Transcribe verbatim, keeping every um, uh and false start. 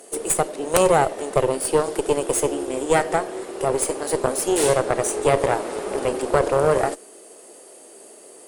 esa primera intervención que tiene que ser inmediata, que a veces no se consigue, ahora para psiquiatra en veinticuatro horas.